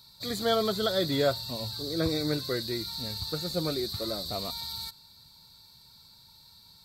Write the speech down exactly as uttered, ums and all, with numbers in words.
At least meron na silang idea Oo. kung ilang ml per day. Yes. Basta sa maliit pa lang. Tama.